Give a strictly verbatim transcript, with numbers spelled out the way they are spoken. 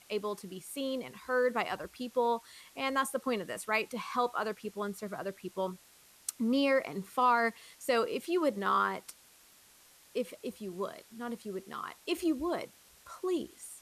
able to be seen and heard by other people. And that's the point of this, right? To help other people and serve other people near and far. So if you would not, if if you would, not if you would not, if you would, please